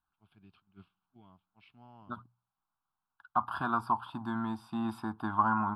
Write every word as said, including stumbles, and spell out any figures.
On fait des trucs de fou, hein. Franchement. euh, Après la sortie de Messi, c'était vraiment